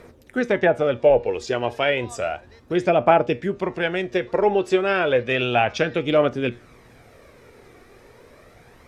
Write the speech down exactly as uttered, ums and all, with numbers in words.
Questa è Piazza del Popolo, siamo a Faenza. Questa è la parte più propriamente promozionale della cento chilometri del